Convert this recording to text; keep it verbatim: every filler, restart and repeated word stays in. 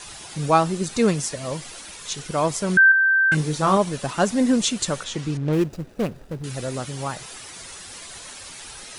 and while he was doing so, she could also and resolve that the husband whom she took should be made to think that he had a loving wife.